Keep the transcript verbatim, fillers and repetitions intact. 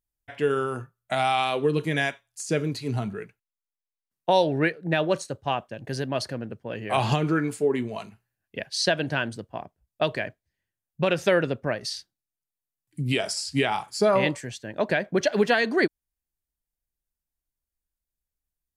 uh, we're looking at seventeen hundred. Oh, re- now what's the pop then? Because it must come into play here. one hundred forty-one. Yeah, seven times the pop. Okay, but a third of the price. Yes. Yeah. So interesting. Okay, which which I agree.